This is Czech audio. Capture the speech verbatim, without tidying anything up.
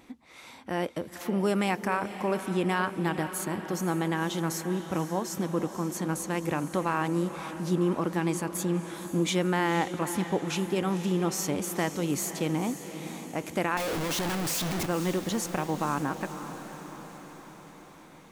Fungujeme jakákoliv jiná nadace, to znamená, že na svůj provoz nebo dokonce na své grantování jiným organizacím můžeme vlastně použít jenom výnosy z této jistiny, která je uložena, musí být velmi dobře spravována. Tak